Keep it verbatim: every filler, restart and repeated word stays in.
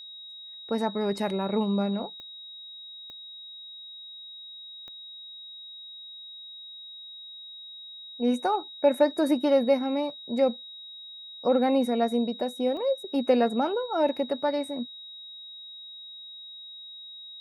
Pues aprovechar la rumba, ¿no? ¿Listo? Perfecto. Si quieres, déjame, yo organizo las invitaciones y te las mando a ver qué te parecen.